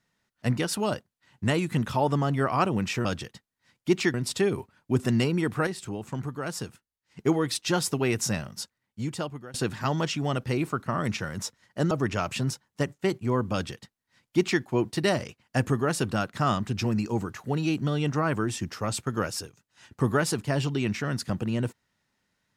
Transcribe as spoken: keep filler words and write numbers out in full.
And guess what? Now you can call them on your auto insurance budget. Get your insurance too with the Name Your Price tool from Progressive. It works just the way it sounds. You tell Progressive how much you want to pay for car insurance and coverage options that fit your budget. Get your quote today at Progressive dot com to join the over twenty-eight million drivers who trust Progressive. Progressive Casualty Insurance Company and